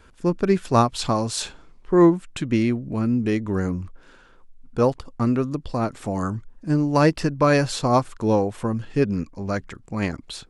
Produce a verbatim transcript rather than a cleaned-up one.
Flippity-Flop's house proved to be one big room, built under the platform and lighted by a soft glow from hidden electric lamps.